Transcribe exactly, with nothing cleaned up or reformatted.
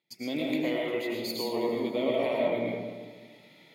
many characters in the story without having